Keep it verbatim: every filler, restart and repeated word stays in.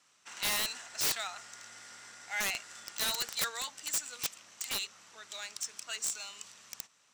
and a straw. Alright, now with your rolled pieces of tape, we're going to place them